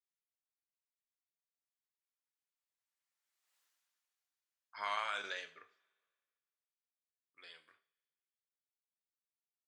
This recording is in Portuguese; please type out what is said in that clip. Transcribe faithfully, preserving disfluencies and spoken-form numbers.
Ah, lembro, lembro.